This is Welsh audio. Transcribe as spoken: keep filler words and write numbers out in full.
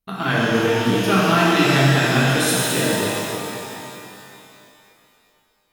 A elfennir adrannau neu gampennau cysylltiedig.